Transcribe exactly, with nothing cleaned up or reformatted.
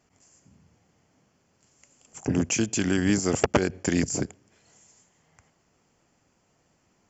включи телевизор в пять тридцать